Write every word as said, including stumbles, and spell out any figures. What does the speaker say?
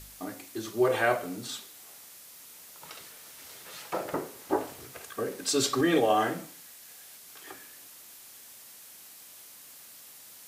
is what happens. Right? It's this green line.